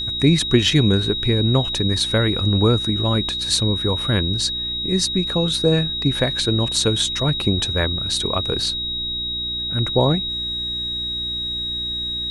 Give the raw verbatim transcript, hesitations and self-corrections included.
these presumers appear not in this very unworthy light to some of your friends is because their defects are not so striking to them as to others. And why?